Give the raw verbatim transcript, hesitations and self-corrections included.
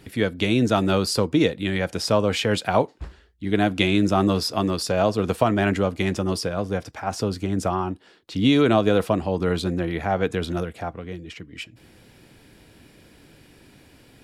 If you have gains on those, so be it. You know, you have to sell those shares out. You're going to have gains on those on those sales, or the fund manager will have gains on those sales. They have to pass those gains on to you and all the other fund holders, and there you have it. There's another capital gain distribution.